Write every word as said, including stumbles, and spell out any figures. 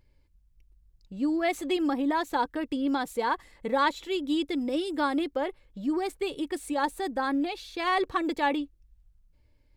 US दी महिला साकर टीम आसेआ राश्ट्री गीत नेईं गाने पर यूऐस्स दे इक सियासतदान ने शैल फंड चाढ़ी।